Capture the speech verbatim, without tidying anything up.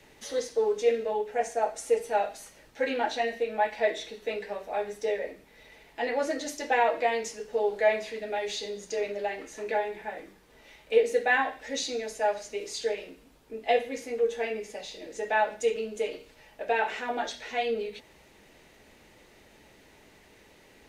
Swiss ball, gym ball, press-ups, sit-ups, pretty much anything my coach could think of I was doing. And it wasn't just about going to the pool, going through the motions, doing the lengths and going home. It was about pushing yourself to the extreme. In every single training session, it was about digging deep, about how much pain you could